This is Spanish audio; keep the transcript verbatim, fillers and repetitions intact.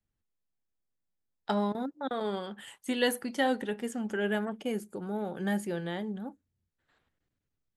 Oh, sí lo he escuchado, creo que es un programa que es como nacional, ¿no?